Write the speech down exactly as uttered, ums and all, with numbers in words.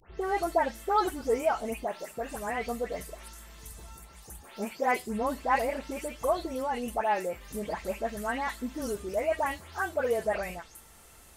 Te voy a contar todo lo que sucedió en esta tercera semana de competencia. Mestral y Movistar R siete continúan imparables, mientras que esta semana Isuzu y Leviatán han perdido terreno.